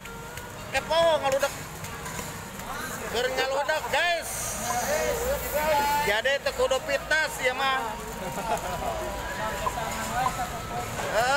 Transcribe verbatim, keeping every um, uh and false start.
Kepo ngaludak. Keur ngaludak guys. Jadi teu kudu fitness ya mah.